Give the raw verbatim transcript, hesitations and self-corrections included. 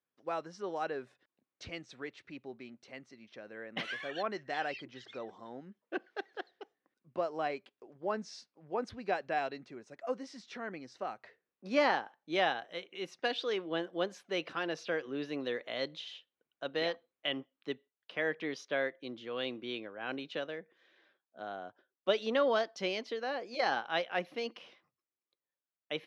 wow, this is a lot of tense rich people being tense at each other. And like, if I wanted that, I could just go home. But like, once once we got dialed into it, it's like, oh, this is charming as fuck. Yeah, yeah. Especially when once they kind of start losing their edge a bit, yeah. and the characters start enjoying being around each other. Uh, but you know what? To answer that, yeah, I, I think, I